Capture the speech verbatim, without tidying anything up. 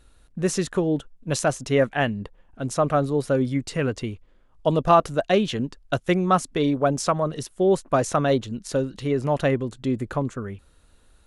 This is called necessity of end, and sometimes also utility. On the part of the agent, a thing must be when someone is forced by some agent so that he is not able to do the contrary.